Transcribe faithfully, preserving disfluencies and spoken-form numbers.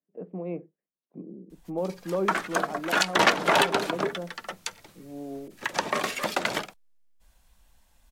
اسمه ايه سمارت لايت ونعلقها و